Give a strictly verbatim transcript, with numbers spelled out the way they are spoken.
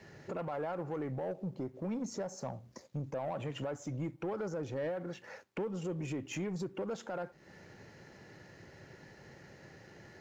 trabalhar o voleibol com o quê? Com iniciação. Então, a gente vai seguir todas as regras, todos os objetivos e todas as características